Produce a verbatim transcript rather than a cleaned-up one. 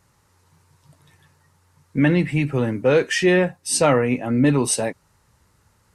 Many people in Berkshire, Surrey and Middlesex